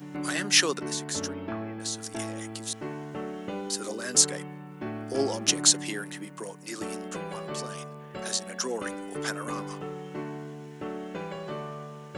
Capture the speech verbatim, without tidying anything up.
I am sure that this extreme clearness of the air gives to the landscape. All objects appear and can be brought nearly in from one plane, as in a drawing or panorama.